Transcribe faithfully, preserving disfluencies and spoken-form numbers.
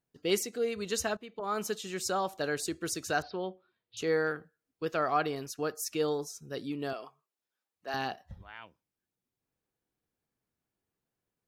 Basically, we just have people on such as yourself that are super successful, share with our audience what skills that you know that. Wow.